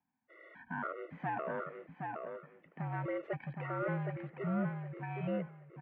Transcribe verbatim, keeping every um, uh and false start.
Um, so, so, the romantic tone, tone,